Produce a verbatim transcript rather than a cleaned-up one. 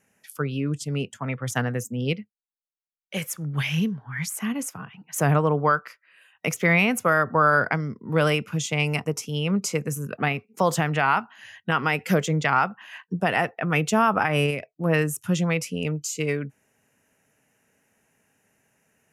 for you to meet twenty percent of this need, it's way more satisfying. So I had a little work experience where, where I'm really pushing the team to, this is my full-time job, not my coaching job. But at, at my job, I was pushing my team to